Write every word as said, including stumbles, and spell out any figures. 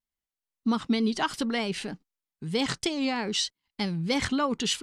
mag men niet achterblijven. Weg theehuis en weg lotus